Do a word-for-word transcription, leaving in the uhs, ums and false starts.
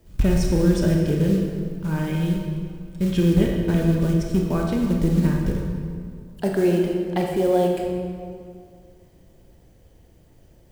Past fours I've given. I enjoyed it. I would like to keep watching, but didn't have to. Agreed. I feel like